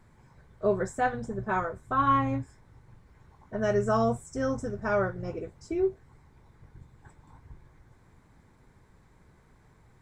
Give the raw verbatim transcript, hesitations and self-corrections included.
over seven to the power of five, and that is all still to the power of negative two.